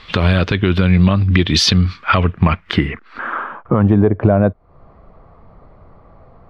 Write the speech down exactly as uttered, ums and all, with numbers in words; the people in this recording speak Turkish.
Hayata gözden yuman bir isim Howard McKee. Önceleri klarnet